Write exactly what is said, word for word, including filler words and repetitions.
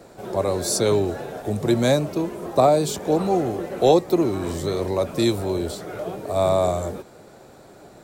para o seu cumprimento, tais como outros relativos a